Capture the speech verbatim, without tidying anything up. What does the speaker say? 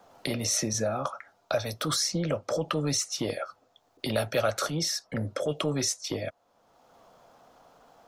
Et les césars avaient aussi leur protovestiaire, et l'impératrice une protovestiaire.